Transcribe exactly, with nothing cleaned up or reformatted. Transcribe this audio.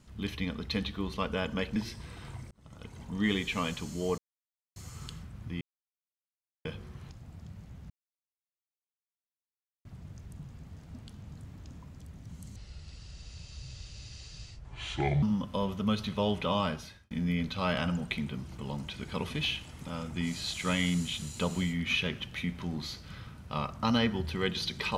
lifting up the tentacles like that, making this, uh, really trying to ward the uh, some of the most evolved eyes in the entire animal kingdom belong to the cuttlefish. Uh, these strange W-shaped pupils are unable to register colour.